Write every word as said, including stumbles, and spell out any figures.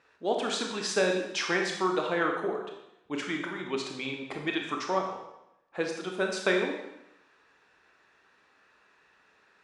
Walter simply said, transferred to higher court, which we agreed was to mean committed for trial. Has the defense failed?